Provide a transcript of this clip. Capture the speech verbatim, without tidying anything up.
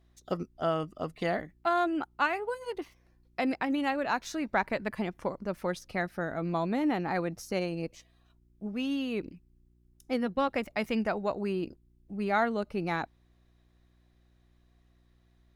of of, of care? Um, I would, I, I mean, I would actually bracket the kind of for, the forced care for a moment, and I would say we, in the book, I, th- I think that what we we are looking at